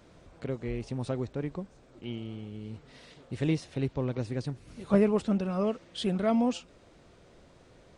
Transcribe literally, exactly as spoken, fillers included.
Creo que hicimos algo histórico y, y feliz, feliz por la clasificación. Dijo ayer vuestro entrenador, sin Ramos